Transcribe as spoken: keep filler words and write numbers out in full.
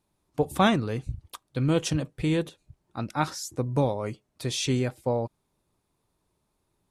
But finally, the merchant appeared and asked the boy to shear for